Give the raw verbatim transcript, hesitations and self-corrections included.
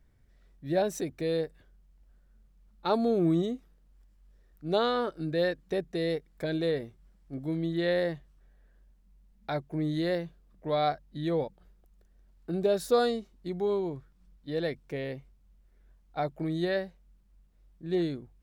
Wianseke amoi na nde tete kanle gumye akwunye kwa yo nde soi ibu yeleke akwunye le